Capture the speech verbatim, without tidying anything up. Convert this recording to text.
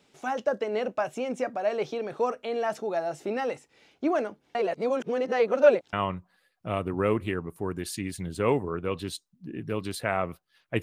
Falta tener paciencia para elegir mejor en las jugadas finales. Y bueno, down uh, the road here before this season is over. They'll just they'll just have